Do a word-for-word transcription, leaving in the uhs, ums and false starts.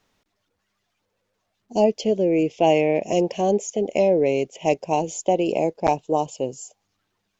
Artillery fire and constant air raids had caused steady aircraft losses.